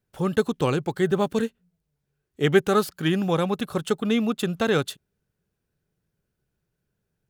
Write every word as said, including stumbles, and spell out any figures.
ଫୋନ୍‌ଟାକୁ ତଳେ ପକେଇଦେବା ପରେ, ଏବେ ତା'ର ସ୍କ୍ରିନ୍ ମରାମତି ଖର୍ଚ୍ଚକୁ ନେଇ ମୁଁ ଚିନ୍ତାରେ ଅଛି।